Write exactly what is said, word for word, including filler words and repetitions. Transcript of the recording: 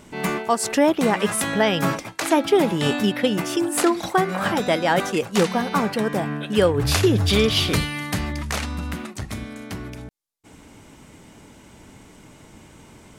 Australia Explained， 在这里你可以轻松欢快地了解有关澳洲的有趣知识。